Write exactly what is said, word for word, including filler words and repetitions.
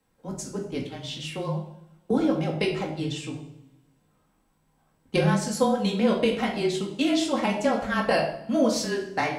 我只问点传师说，我有没有背叛耶稣？点传师说，你没有背叛耶稣，耶稣还叫他的牧师来